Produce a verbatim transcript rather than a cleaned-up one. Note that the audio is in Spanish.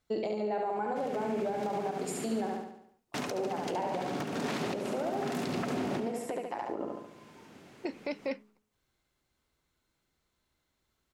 en el lavamanos del baño yo armaba una piscina o una playa. Eso era un espectáculo.